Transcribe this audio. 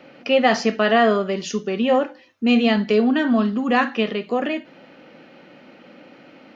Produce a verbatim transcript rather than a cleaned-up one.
queda separado del superior mediante una moldura que recorre